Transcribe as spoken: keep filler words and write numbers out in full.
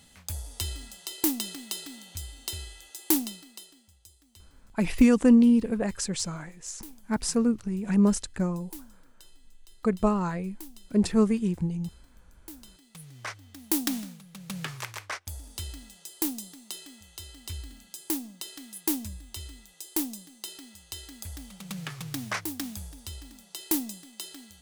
I feel the need of exercise. Absolutely, I must go. Goodbye until the evening.